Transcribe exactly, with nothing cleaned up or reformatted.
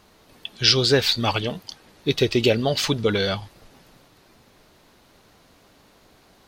Joseph Marion était également footballeur.